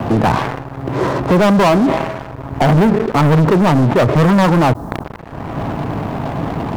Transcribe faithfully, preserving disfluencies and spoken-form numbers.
제가 한번, 아니, 아니죠. 결혼하고 나서